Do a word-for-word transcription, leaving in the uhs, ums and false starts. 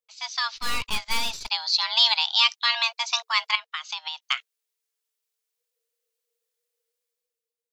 Este software es de distribución libre y actualmente se encuentra en fase beta.